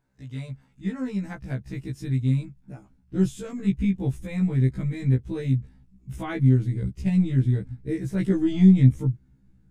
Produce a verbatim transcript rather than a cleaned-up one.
the game. You don't even have to have tickets to the game. No. There's so many people, family, that come in that played five years ago, ten years ago. It's like a reunion for